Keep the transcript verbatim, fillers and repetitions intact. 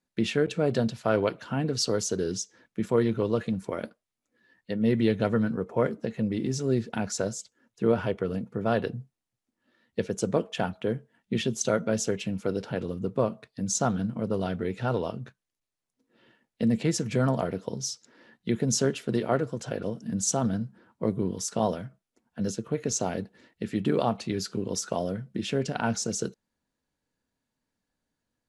Be sure to identify what kind of source it is before you go looking for it. It may be a government report that can be easily accessed through a hyperlink provided. If it's a book chapter, you should start by searching for the title of the book in Summon or the library catalog. In the case of journal articles, you can search for the article title in Summon or Google Scholar. And as a quick aside, if you do opt to use Google Scholar, be sure to access it